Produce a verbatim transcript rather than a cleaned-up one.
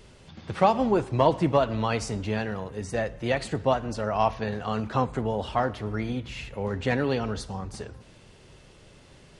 The problem with multi-button mice in general is that the extra buttons are often uncomfortable, hard to reach, or generally unresponsive.